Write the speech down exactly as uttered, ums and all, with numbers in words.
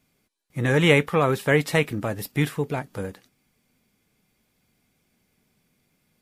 In early April I was very taken by this beautiful blackbird.